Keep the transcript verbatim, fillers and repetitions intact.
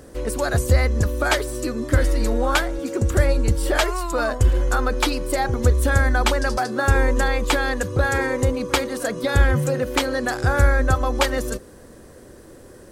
It's what I said in the first. You can curse if you want, you can pray in your church, but I'ma keep tapping return. I win up, I learn. I ain't trying to burn any bridges. I yearn for the feeling I earn. All my winnings.